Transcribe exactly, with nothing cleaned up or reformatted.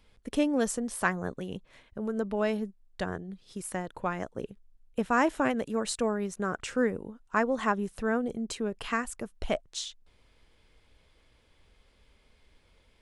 The king listened silently, and when the boy had done, he said quietly, "If I find that your story is not true, I will have you thrown into a cask of pitch."